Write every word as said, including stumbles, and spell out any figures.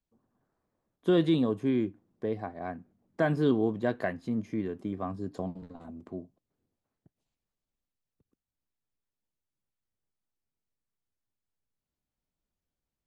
最近有去北海岸，但是我比较感兴趣的地方是中南部。